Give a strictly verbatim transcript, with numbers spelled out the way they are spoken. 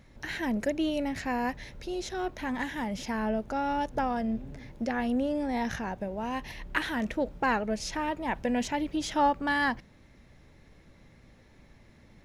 อาหารก็ดีนะคะพี่ชอบทั้งอาหารเช้าแล้วก็ตอน dining เลยอะค่ะแบบว่าอาหารถูกปากรสชาติเนี่ยเป็นรสชาติที่พี่ชอบมาก